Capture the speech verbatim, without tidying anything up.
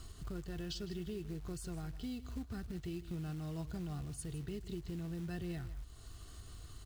Kotara Šodririg Kosovaki, Kupatne Tiknunano lokalno alo Seribe Trite Novembarea.